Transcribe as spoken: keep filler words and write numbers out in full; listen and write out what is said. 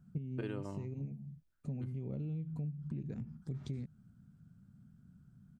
Y Pero, no sé, como, como que igual complica, porque